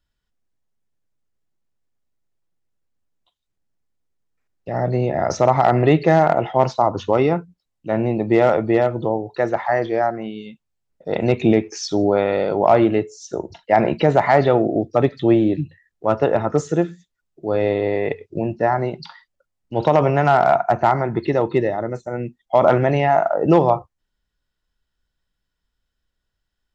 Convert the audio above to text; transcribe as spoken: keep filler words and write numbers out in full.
يعني صراحة أمريكا الحوار صعب شوية، لأن بي- بياخدوا كذا حاجة يعني، نيكليكس و- وآيلتس و- يعني كذا حاجة، و- والطريق طويل، وهتصرف و... وانت يعني مطالب ان انا اتعامل بكده وكده. يعني مثلا حوار المانيا لغة.